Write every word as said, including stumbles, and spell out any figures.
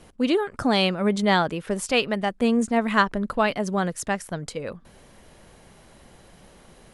We do not claim originality for the statement that things never happen quite as one expects them to.